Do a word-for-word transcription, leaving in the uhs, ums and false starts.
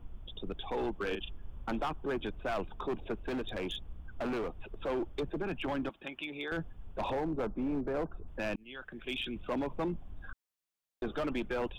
to the toll bridge, and that bridge itself could facilitate a Luas. So it's a bit of joined up thinking here. The homes are being built, uh, near completion, some of them. There's going to be built